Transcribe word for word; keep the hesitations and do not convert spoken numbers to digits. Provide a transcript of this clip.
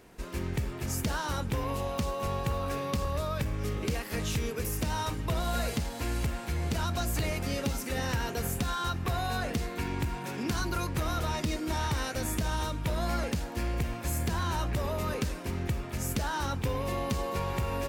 С тобой я хочу быть с тобой до последнего взгляда. С тобой нам другого не надо. С тобой, с тобой, с тобой.